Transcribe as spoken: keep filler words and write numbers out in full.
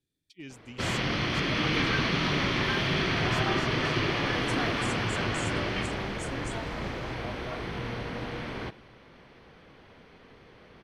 Is the